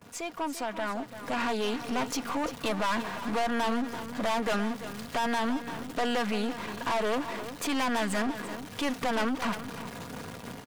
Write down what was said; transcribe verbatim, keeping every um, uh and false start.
से कन्सार्टआव गाहायै लाथिख' एबा वर्णम, रागम, तानम, पल्लवी आरो थिलानाजों कीर्तनम था।